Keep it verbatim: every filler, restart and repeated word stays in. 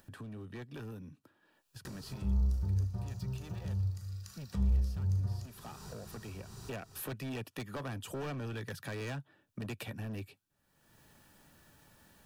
at hun jo i virkeligheden, skal man sige, giver til kende, at de kan sagtens sige fra over for det her. Ja, fordi at det kan godt være, at han tror, at han ødelægger hans karriere, men det kan han ikke.